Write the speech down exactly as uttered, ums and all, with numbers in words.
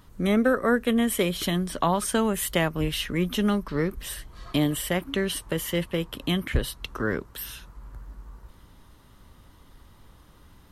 Member organizations also establish regional groups and sector-specific interest groups.